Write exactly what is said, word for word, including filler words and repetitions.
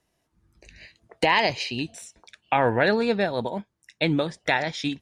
Datasheets are readily available in most datasheet